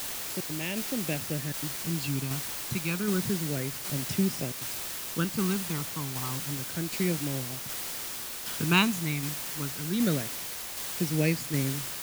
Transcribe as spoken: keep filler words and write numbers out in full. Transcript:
But the man from Bethlehem in Judah, together with his wife and two sons, went to live there for a while in the country of Moab. The man's name was Elimelech, his wife's name